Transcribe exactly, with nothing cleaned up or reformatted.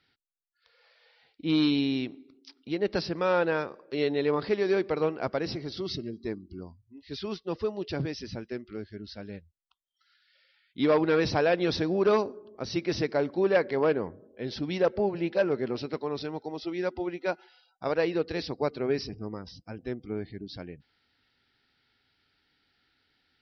Y, y en esta semana, en el Evangelio de hoy, perdón, aparece Jesús en el templo. Jesús no fue muchas veces al templo de Jerusalén. Iba una vez al año seguro, así que se calcula que, bueno, en su vida pública, lo que nosotros conocemos como su vida pública, habrá ido tres o cuatro veces nomás al templo de Jerusalén.